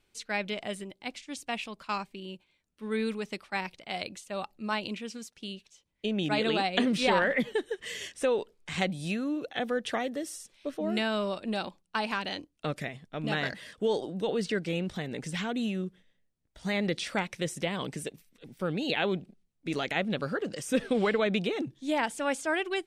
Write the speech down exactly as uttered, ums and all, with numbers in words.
described it as an extra special coffee brewed with a cracked egg. So my interest was piqued immediately, right away. I'm yeah. sure. So had you ever tried this before? No, no, I hadn't. Okay. Oh, Never. Man. Well, what was your game plan then? Because how do you plan to track this down? Because for me, I would be like, I've never heard of this. Where do I begin? Yeah, so I started with